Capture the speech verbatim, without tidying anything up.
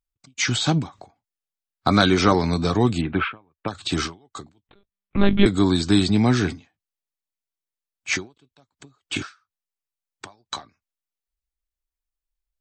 птичью собаку. Она лежала на дороге и дышала так тяжело, как будто набегалась до изнеможения. — Чего ты так пыхтишь, полкан?